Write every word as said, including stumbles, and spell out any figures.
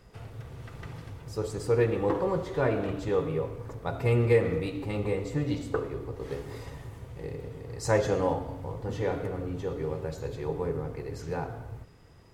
そしてそれに最も近い日曜日を、まあ、権限日、権限主日ということで、えー、最初の年明けの日曜日を私たち覚えるわけですが、